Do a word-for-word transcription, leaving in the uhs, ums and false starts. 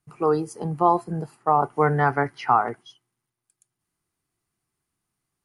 Employees involved in the fraud were never charged.